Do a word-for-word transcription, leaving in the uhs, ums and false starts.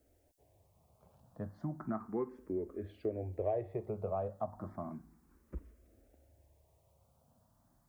Der Zug nach Wolfsburg ist schon um dreiviertel drei abgefahren.